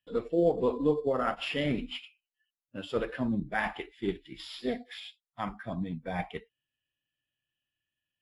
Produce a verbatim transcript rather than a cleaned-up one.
before, but look what I've changed. Instead of coming back at fifty-six, I'm coming back at